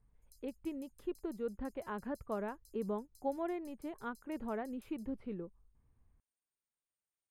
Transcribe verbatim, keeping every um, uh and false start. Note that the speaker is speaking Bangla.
একটি নিক্ষিপ্ত যোদ্ধাকে আঘাত করা এবং কোমরের নিচে আঁকড়ে ধরা নিষিদ্ধ ছিল।